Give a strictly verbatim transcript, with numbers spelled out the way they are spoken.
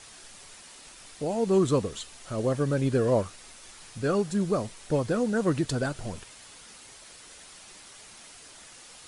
All those others, however many there are, they'll do well, but they'll never get to that point.